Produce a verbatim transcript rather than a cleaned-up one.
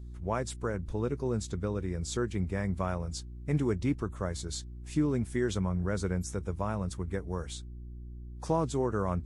widespread political instability and surging gang violence, into a deeper crisis, fueling fears among residents that the violence would get worse. Claude's order on